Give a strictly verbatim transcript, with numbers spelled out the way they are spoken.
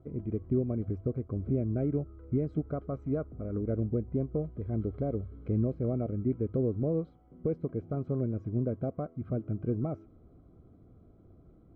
El directivo manifestó que confía en Nairo y en su capacidad para lograr un buen tiempo, dejando claro que no se van a rendir de todos modos, puesto que están solo en la segunda etapa y faltan tres más.